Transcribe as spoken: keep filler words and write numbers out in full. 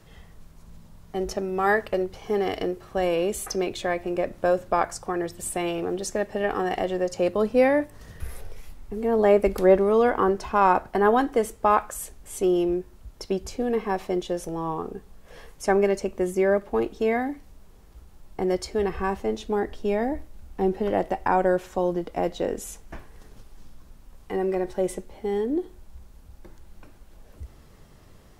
And to mark and pin it in place to make sure I can get both box corners the same, I'm just going to put it on the edge of the table here. I'm going to lay the grid ruler on top, and I want this box seam to be two and a half inches long. So I'm going to take the zero point here and the two and a half inch mark here and put it at the outer folded edges. And I'm going to place a pin.